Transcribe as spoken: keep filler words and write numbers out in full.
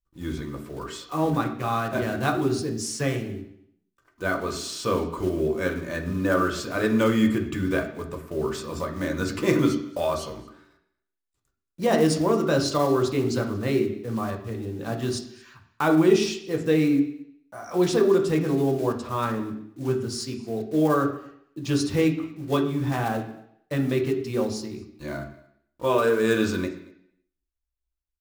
using the Force. Oh my God, yeah, that was insane. That was so cool, and, and never, I didn't know you could do that with the Force. I was like, man, this game is awesome. Yeah, it's one of the best Star Wars games ever made, in my opinion. I just, I wish if they, I wish they would have taken a little more time with the sequel, or just take what you had and make it D L C. Yeah. Well, it, it is an